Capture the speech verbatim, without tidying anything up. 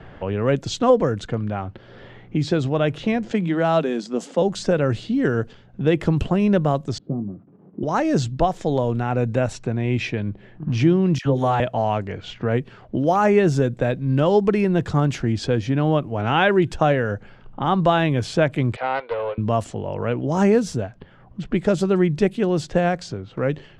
Well, you're right, the snowbirds come down. He says, what I can't figure out is the folks that are here, they complain about the summer. Why is Buffalo not a destination June, July, August, right? Why is it that nobody in the country says, you know what, when I retire, I'm buying a second condo in Buffalo, right? Why is that? It's because of the ridiculous taxes, right?